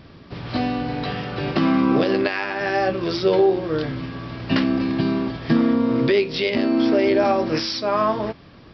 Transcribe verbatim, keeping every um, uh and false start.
When the night was over, Big Jim played all the songs.